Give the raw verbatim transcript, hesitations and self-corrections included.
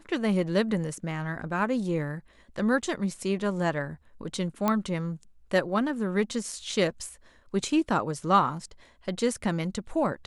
After they had lived in this manner about a year, the merchant received a letter which informed him that one of the richest ships, which he thought was lost, had just come into port.